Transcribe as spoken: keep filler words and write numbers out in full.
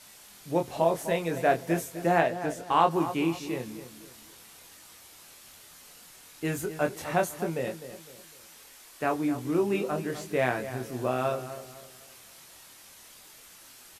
what Paul's saying is that this debt, this obligation, is a testament that we really understand his love